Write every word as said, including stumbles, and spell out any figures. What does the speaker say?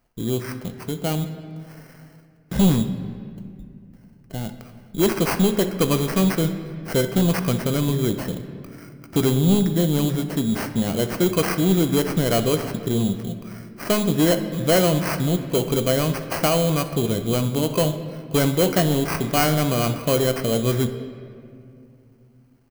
Już to czytam. Hmm. Tak. Jest to smutek towarzyszący wszelkiemu skończonemu życiu, który nigdy nie urzeczywistnia, lecz tylko służy wiecznej radości triumfu. Stąd wie, weląc smutku ukrywający całą naturę, głęboką, głęboka, nieusuwalna melancholia całego życia.